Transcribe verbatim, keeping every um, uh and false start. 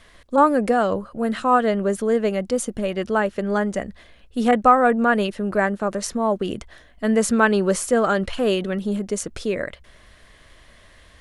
Long ago, when Hawdon was living a dissipated life in London, he had borrowed money from Grandfather Smallweed, and this money was still unpaid when he had disappeared.